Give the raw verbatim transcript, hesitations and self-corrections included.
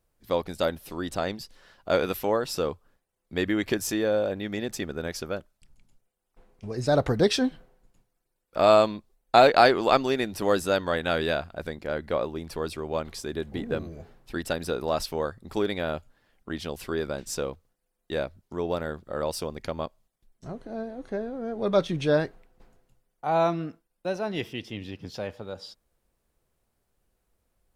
Vulcan's died three times out of the four, so maybe we could see a, a new Mina team at the next event. Well, is that a prediction? Um, I, I, I'm leaning towards them right now, yeah. I think I got to lean towards Row one because they did beat Ooh. them three times out of the last four, including a Regional three event, so yeah, Row one are, are also on the come up. Okay, okay, all right. What about you, Jack? Um, there's only a few teams you can say for this.